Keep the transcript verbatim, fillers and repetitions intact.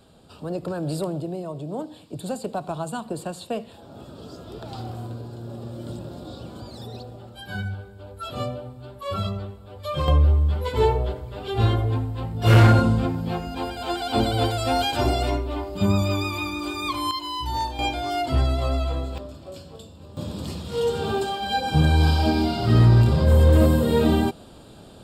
On est quand même, disons, une des meilleures du monde, et tout ça, c'est pas par hasard que ça se fait.